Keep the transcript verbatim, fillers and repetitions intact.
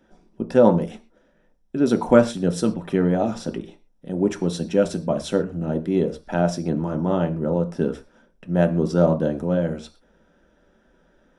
But tell me, it is a question of simple curiosity, and which was suggested by certain ideas passing in my mind relative to Mademoiselle Danglars.